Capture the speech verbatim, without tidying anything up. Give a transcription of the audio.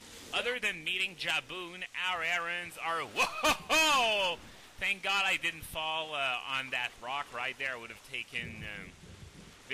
Other than meeting Jaboon, our errands are... Whoa! Thank God I didn't fall uh, on that rock right there. I would have taken... Um,